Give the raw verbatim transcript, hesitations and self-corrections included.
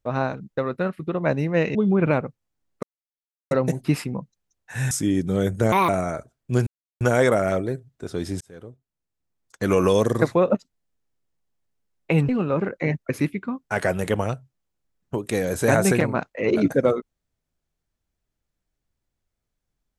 Ajá, de pronto en el futuro me anime, muy, muy raro, pero muchísimo. Sí, no es nada, no es nada agradable, te soy sincero. El olor ¿Te puedo, en un olor en específico, a carne quemada, porque a veces carne hacen, quemada, ey, pero